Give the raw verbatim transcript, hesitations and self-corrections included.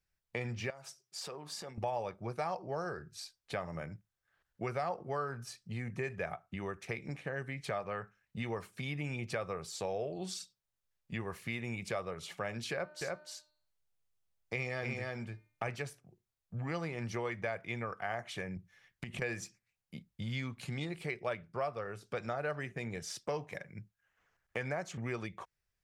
and just so symbolic, without words, gentlemen, without words, you did that. You were taking care of each other. You were feeding each other's souls. You were feeding each other's friendships. And, and I just really enjoyed that interaction because you communicate like brothers, but not everything is spoken. And that's really cool.